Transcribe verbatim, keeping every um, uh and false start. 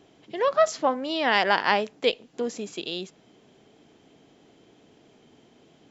you know cause for me right like I take two C_C_As